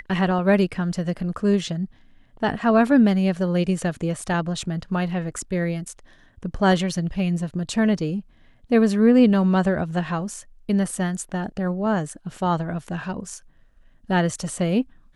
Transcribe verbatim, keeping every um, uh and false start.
I had already come to the conclusion that however many of the ladies of the establishment might have experienced the pleasures and pains of maternity, there was really no mother of the house in the sense that there was a father of the house. That is to say,